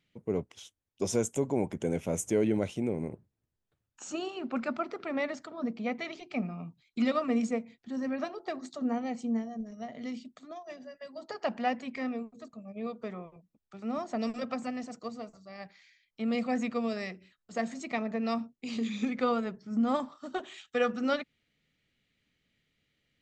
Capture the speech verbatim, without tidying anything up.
Pero pues, o sea, esto como que te nefasteó, yo imagino, ¿no? Sí, porque aparte primero es como de que ya te dije que no. Y luego me dice, pero de verdad no te gustó nada, así, nada, nada. Y le dije, pues no, güey, o sea, me gusta esta plática, me gustas como amigo, pero pues no, o sea, no me pasan esas cosas, o sea. Y me dijo así como de, o sea, físicamente no. Y como de, pues no, pero pues no.